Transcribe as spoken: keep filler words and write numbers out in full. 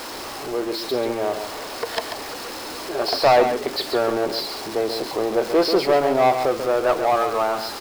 We're just doing a, a side experiments, basically. But this is running off of uh, that water glass.